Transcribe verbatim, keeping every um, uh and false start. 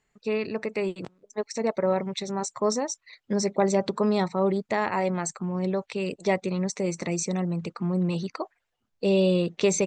Que lo que te digo, me gustaría probar muchas más cosas. No sé cuál sea tu comida favorita, además como de lo que ya tienen ustedes tradicionalmente como en México, eh, que sé